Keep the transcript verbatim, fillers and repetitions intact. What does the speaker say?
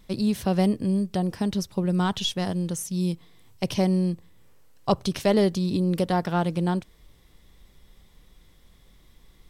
K I verwenden, dann könnte es problematisch werden, dass sie erkennen, ob die Quelle, die ihnen da gerade genannt wird,